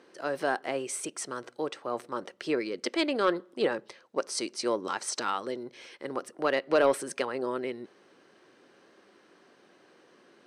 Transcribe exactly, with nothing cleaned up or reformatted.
over a six-month or twelve-month period, depending on, you know, what suits your lifestyle and, and what's, what what else is going on in